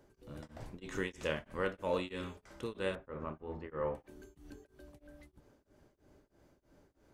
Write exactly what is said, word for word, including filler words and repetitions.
uh, decrease the red volume to the, for example, zero.